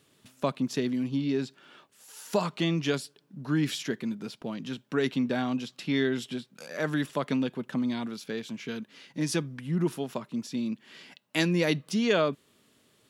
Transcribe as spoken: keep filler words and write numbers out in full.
fucking save you. And he is fucking just grief-stricken at this point, just breaking down, just tears, just every fucking liquid coming out of his face and shit. And it's a beautiful fucking scene. And the idea